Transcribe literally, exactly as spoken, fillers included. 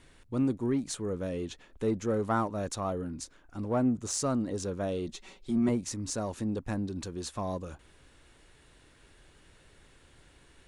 When the Greeks were of age, they drove out their tyrants, and when the son is of age, he makes himself independent of his father.